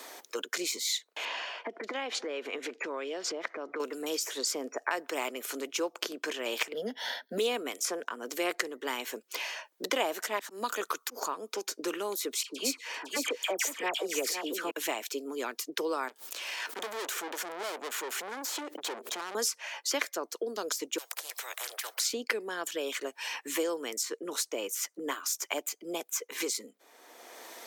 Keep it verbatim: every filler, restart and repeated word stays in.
door de crisis. Het bedrijfsleven in Victoria zegt dat door de meest recente uitbreiding van de JobKeeper-regelingen meer mensen aan het werk kunnen blijven. Bedrijven krijgen makkelijker toegang tot de loonsubsidies met een extra injectie van vijftien miljard dollar. Maar de woordvoerder van Labour voor Financiën, Jim Chalmers, zegt dat ondanks de JobKeeper en JobSeeker maatregelen veel mensen nog steeds naast het net vissen.